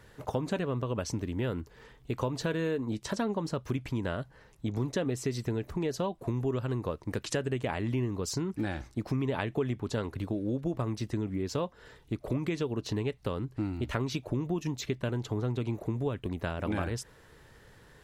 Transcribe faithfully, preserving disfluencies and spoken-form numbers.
검찰의 반박을 말씀드리면 이 검찰은 이 차장검사 브리핑이나 이 문자 메시지 등을 통해서 공보를 하는 것, 그러니까 기자들에게 알리는 것은 네. 이 국민의 알 권리 보장 그리고 오보 방지 등을 위해서 이 공개적으로 진행했던 음. 이 당시 공보준칙에 따른 정상적인 공보 활동이다라고 네. 말했습니다.